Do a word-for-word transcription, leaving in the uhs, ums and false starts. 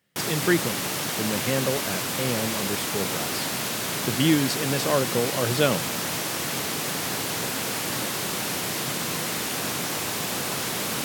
infrequent from the handle at am underscore Bryce. The views in this article are his own.